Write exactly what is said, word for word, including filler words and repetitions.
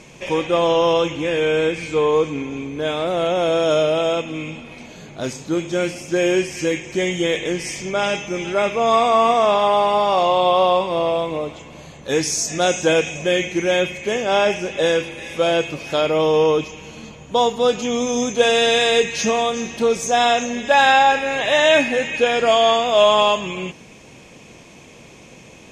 خدای ذوالنعم از تو جسته سکه اسمت رواج، اسمتت بگرفته از عفت خراج. با وجود چون تو زن در احترام